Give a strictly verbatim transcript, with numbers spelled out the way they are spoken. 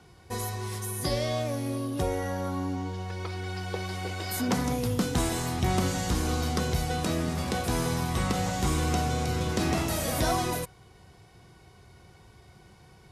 See you tonight.